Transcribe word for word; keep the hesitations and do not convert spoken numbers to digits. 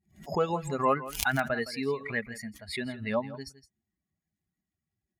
juegos de rol han aparecido representaciones de hombres